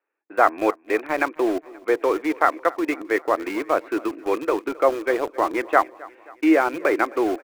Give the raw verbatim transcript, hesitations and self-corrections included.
giảm một đến hai năm tù về tội vi phạm các quy định về quản lý và sử dụng vốn đầu tư công gây hậu quả nghiêm trọng, y án bảy năm tù